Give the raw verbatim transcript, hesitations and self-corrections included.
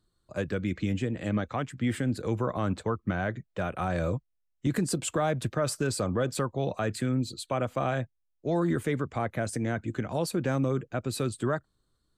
at W P Engine and my contributions over on torque mag dot io. You can subscribe to Press This on Red Circle, iTunes, Spotify, or your favorite podcasting app. You can also download episodes directly